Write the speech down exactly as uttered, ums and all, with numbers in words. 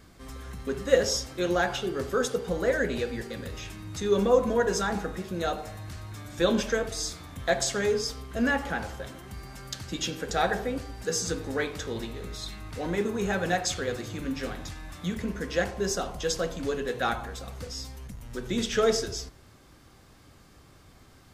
With this, it'll actually reverse the polarity of your image to a mode more designed for picking up film strips, x-rays, and that kind of thing. Teaching photography, this is a great tool to use. Or maybe we have an x-ray of the human joint. You can project this up just like you would at a doctor's office. With these choices,